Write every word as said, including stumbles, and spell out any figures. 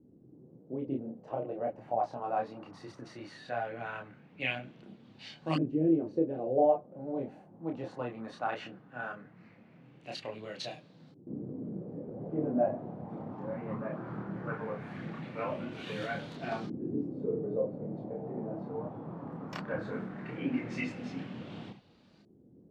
we didn't totally rectify some of those inconsistencies. So, um, you know, on the journey, I've said that a lot, and we've, we're just leaving the station. Um, that's probably where it's at. Given that journey and that level of development that they're at, um, is this the sort of results we expected in that sort of, that sort of inconsistency?